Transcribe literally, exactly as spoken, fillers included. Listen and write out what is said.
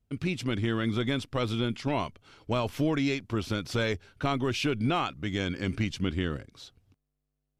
impeachment hearings against President Trump, while forty-eight percent say Congress should not begin impeachment hearings.